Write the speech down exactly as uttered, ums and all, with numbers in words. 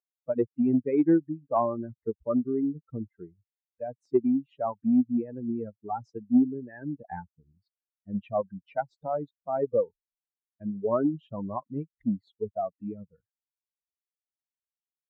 But if the invader be gone after plundering the country, that city shall be the enemy of Lacedaemon and Athens, and shall be chastised by both, and one shall not make peace without the other.